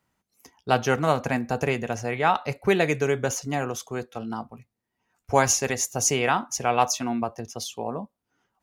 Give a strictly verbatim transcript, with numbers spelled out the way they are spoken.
La giornata trentatré della Serie A è quella che dovrebbe assegnare lo scudetto al Napoli. Può essere stasera, se la Lazio non batte il Sassuolo,